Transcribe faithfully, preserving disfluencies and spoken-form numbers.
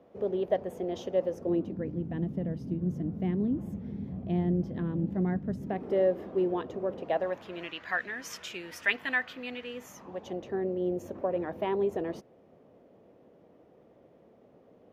I believe that this initiative is going to greatly benefit our students and families. And um, from our perspective, we want to work together with community partners to strengthen our communities, which in turn means supporting our families and our